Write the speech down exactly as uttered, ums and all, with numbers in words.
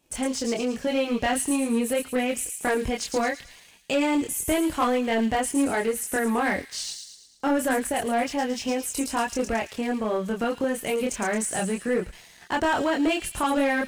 attention, including Best New Music Waves from Pitchfork, and Spin calling them Best New Artists for March. Ozarks at Large had a chance to talk to Brett Campbell, the vocalist and guitarist of the group, about what makes Pallbearer